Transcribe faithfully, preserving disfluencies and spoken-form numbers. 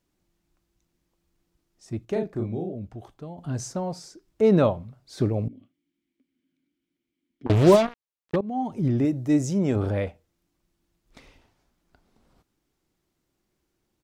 Ces quelques mots ont pourtant un sens énorme, selon moi. Pour voir comment il les désignerait.